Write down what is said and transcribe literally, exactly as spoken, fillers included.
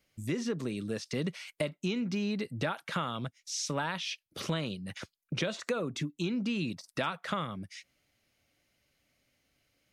visibly listed at indeed.com slash plain. Just go to indeed.com